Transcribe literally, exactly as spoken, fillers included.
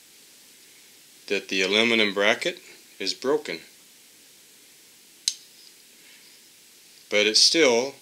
that the aluminum bracket is broken. But it still